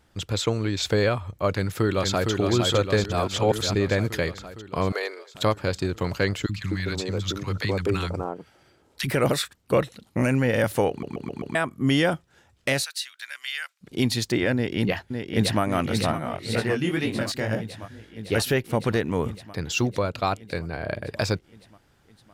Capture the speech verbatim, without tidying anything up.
personlige sfære, og den føler den sig truet, så den absorberer det et angreb. Og med en tophastighed på omkring tyve kilometer i timen, så skal du have benene på nakken. Det kan du også godt regne med, at jeg får er mere assertiv, den er mere insisterende end, ja. end så mange andre slanger. Så det er alligevel en, man skal have respekt for på den måde. Den er super adræt, den er... Altså,